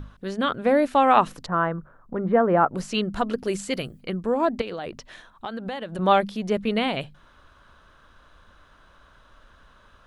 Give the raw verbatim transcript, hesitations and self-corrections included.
It was not very far off the time when Jelliot was seen publicly sitting, in broad daylight, on the bed of the Marquis d'Épinay.